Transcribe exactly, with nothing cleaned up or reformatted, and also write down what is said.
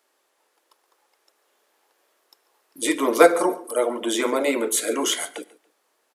نزيدو نذكرو رغم دوزيام اني متسهلوش حتى